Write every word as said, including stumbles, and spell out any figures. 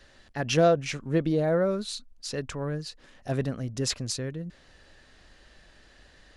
At Judge Ribeiro's, said Torres, evidently disconcerted.